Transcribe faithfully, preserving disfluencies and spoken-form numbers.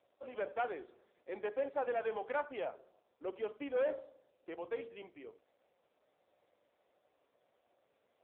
libertades, en defensa de la democracia. Lo que os pido es que votéis limpio.